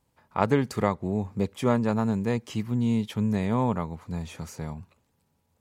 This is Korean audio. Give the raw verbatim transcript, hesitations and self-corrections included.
아들 둘하고 맥주 한잔 하는데 기분이 좋네요 라고 보내주셨어요.